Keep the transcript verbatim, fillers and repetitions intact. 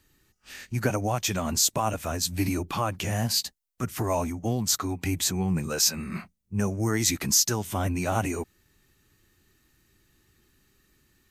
You gotta watch it on Spotify's video podcast. But for all you old school peeps who only listen, no worries, you can still find the audio.